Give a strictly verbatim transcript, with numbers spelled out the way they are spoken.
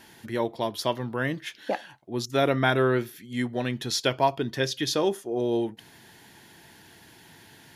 P L Club Southern Branch. Yeah. Was that a matter of you wanting to step up and test yourself, or